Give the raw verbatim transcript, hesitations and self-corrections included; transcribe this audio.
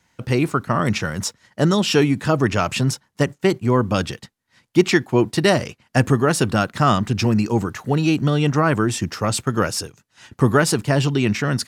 Pay for car insurance, and they'll show you coverage options that fit your budget. Get your quote today at Progressive dot com to join the over twenty-eight million drivers who trust Progressive. Progressive Casualty Insurance